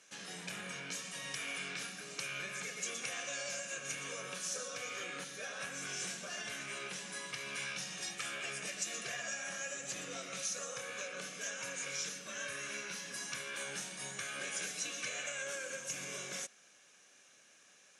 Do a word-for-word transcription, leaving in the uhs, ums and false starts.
Let's get together to do our southern dance. Let's get together to do our southern dance. Let's get together to do our